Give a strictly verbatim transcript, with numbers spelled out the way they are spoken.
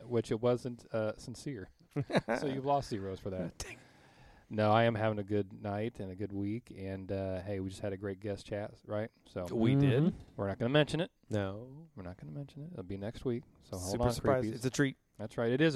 which it wasn't uh, sincere. So you've lost zeros for that. Dang. No, I am having a good night and a good week. And, uh, hey, we just had a great guest chat, right? So we mm-hmm. did. We're not going to mention it. No. We're not going to mention it. It'll be next week. So hold Super on, surprise. Creepies. It's a treat. That's right. It is.